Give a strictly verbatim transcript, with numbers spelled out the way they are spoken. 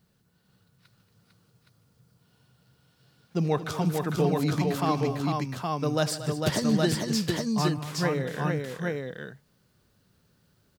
The more comfortable, the more we, become, we become, the less, the less, the less dependent on prayer. On prayer.